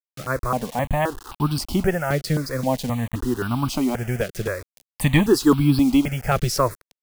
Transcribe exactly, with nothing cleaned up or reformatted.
iPod or iPad, or just keep it in iTunes and watch it on your computer. And I'm going to show you how to do that today. To do this, you'll be using D V D copy software.